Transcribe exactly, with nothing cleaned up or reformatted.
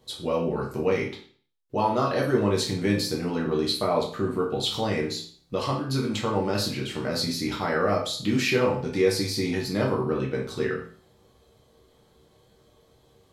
It's well worth the wait. While not everyone is convinced the newly released files prove Ripple's claims, the hundreds of internal messages from S E C higher-ups do show that the S E C has never really been clear.